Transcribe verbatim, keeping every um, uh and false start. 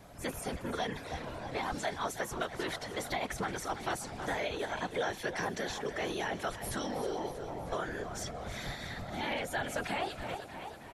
Sitzt hinten drin. Wir haben seinen Ausweis überprüft, ist der Ex-Mann des Opfers. Da er ihre Abläufe kannte, schlug er hier einfach zu. Und... Hey, ist alles okay?